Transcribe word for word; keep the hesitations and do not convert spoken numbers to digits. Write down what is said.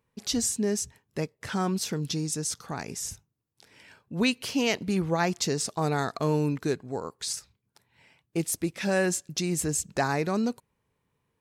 righteousness that comes from Jesus Christ. We can't be righteous on our own good works. It's because Jesus died on the cross